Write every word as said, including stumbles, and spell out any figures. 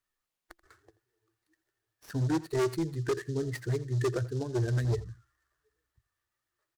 Son but est l'étude du patrimoine historique du département de la Mayenne.